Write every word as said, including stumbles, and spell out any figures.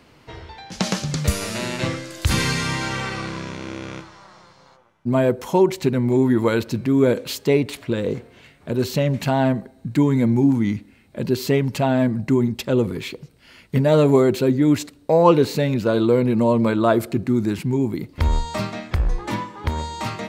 My approach to the movie was to do a stage play, at the same time doing a movie, at the same time doing television. In other words, I used all the things I learned in all my life to do this movie.